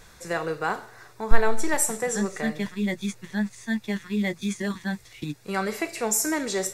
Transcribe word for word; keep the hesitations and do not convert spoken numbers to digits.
vers le bas, on ralentit la synthèse vocale. vingt-cinq avril à dix, vingt-cinq avril à dix heures vingt-huit. Et en effectuant ce même geste